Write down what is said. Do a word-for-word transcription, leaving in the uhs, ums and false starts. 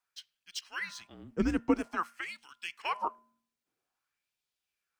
It's crazy. And then, if, but if they're favored, they cover.